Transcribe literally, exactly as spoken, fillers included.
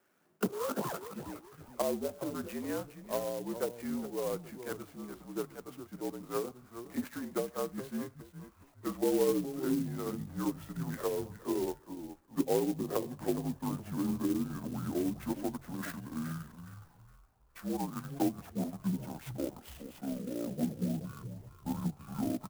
Uh, Western Virginia, uh, we've got two uh, two campuses. We've got a campus with two buildings there. King Street, downtown D C, as well as in uh, New York City, we have uh, the island that has a Caliber thirty-two A Bay, and we are just on the commission a two hundred eighty thousand square meter center scholars. So uh, we're, we're very, uh,